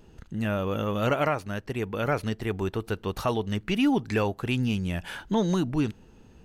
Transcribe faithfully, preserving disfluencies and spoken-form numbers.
разные, треб... разные требуют вот этот вот холодный период для укоренения, ну, мы будем